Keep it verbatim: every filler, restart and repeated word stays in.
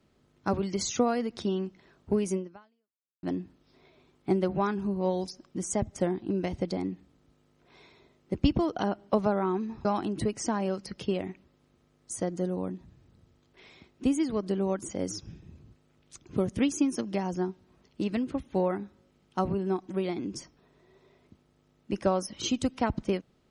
I will destroy the king who is in the valley of heaven, and the one who holds the scepter in Beth Eden. The people of Aram go into exile to Kir, said the Lord. This is what the Lord says. For three sins of Gaza, even for four, I will not relent. Because she took captive